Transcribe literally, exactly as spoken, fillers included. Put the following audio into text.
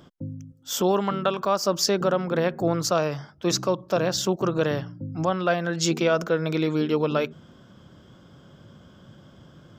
सौरमंडल का सबसे गर्म ग्रह कौन सा है? तो इसका उत्तर है शुक्र ग्रह। वन लाइनर जी के याद करने के लिए वीडियो को लाइक